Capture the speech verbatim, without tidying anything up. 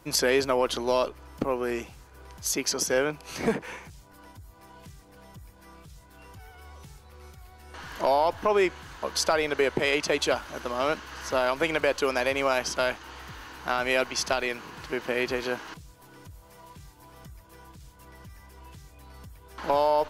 season I watch a lot, probably six or seven. Oh, probably studying to be a P E teacher at the moment. So I'm thinking about doing that anyway. So um, yeah, I'd be studying to be a P E teacher. Oh,